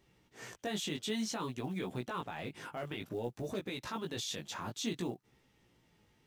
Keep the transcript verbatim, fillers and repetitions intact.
但是真相永远会大白，而美国不会被他们的审查制度